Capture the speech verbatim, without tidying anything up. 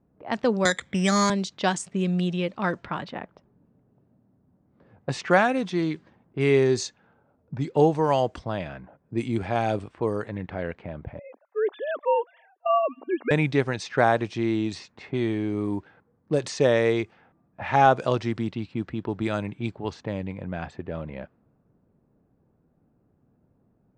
at the work beyond just the immediate art project? A strategy is the overall plan that you have for an entire campaign. For example, um, there's many different strategies to, let's say, have L G B T Q people be on an equal standing in Macedonia.